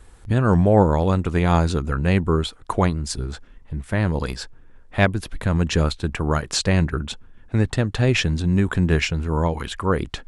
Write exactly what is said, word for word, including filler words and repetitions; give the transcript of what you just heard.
Men are moral under the eyes of their neighbors, acquaintances, and families. Habits become adjusted to right standards, and the temptations in new conditions are always great.